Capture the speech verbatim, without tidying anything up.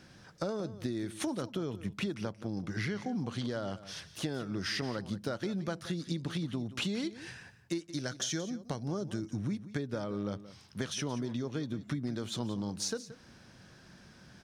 Un des fondateurs du Pied de la Pompe, Jérôme Briard, tient le chant, la guitare et une batterie hybride au pied. Et il actionne pas moins de huit pédales. Version améliorée depuis mille neuf cent quatre-vingt-dix-sept.